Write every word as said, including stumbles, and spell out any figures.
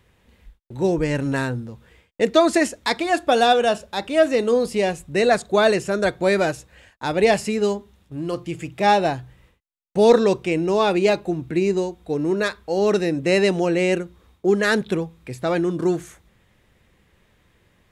gobernando. Entonces, aquellas palabras, aquellas denuncias de las cuales Sandra Cuevas habría sido notificada por lo que no había cumplido con una orden de demoler un antro que estaba en un roof,